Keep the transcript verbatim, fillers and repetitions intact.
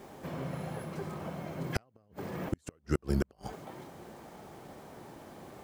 How about we start dribbling the ball?